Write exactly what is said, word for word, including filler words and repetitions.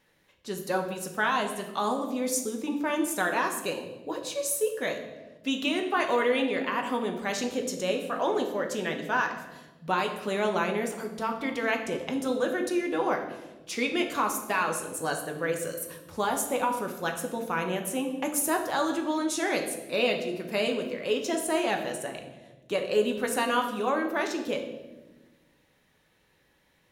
Just don't be surprised if all of your sleuthing friends start asking, what's your secret? Begin by ordering your at-home impression kit today for only fourteen ninety-five. Bite Clear aligners are doctor-directed and delivered to your door. Treatment costs thousands less than braces. Plus, they offer flexible financing, accept eligible insurance, and you can pay with your H S A F S A. Get eighty percent off your impression kit